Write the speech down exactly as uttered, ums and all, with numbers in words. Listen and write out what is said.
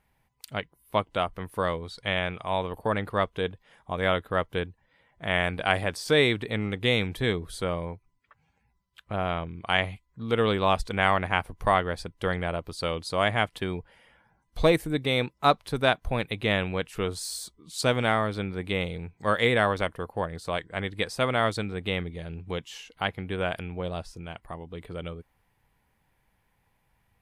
like fucked up and froze, and all the recording corrupted, all the audio corrupted, and I had saved in the game too, so um, I literally lost an hour and a half of progress during that episode, so I have to play through the game up to that point again, which was seven hours into the game, or eight hours after recording, so like, I need to get seven hours into the game again, which I can do that in way less than that probably, because I know the